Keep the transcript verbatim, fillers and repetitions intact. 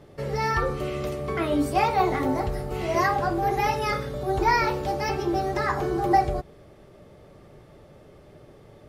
Aisyah dan Aga bilang ke bundanya, Bunda, kita diminta untuk berpulang.